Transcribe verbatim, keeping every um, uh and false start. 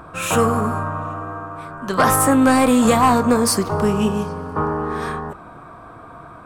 Шу два сценарія одної судьби.